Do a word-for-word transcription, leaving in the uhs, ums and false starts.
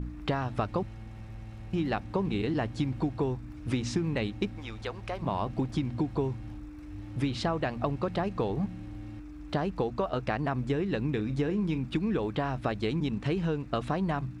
Tra và cốc. Hy Lạp có nghĩa là chim cu cô, vì xương này ít nhiều giống cái mỏ của chim cu cô. Vì sao đàn ông có trái cổ? Trái cổ có ở cả nam giới lẫn nữ giới, nhưng chúng lộ ra và dễ nhìn thấy hơn ở phái nam.